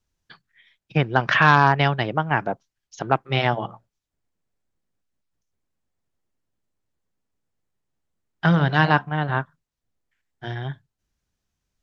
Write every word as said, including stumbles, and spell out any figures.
เห็นหลังคาแนวไหนบ้างอ่ะแบบสำหรับแมวอ่ะเออน่ารักน่ารักอ่ะ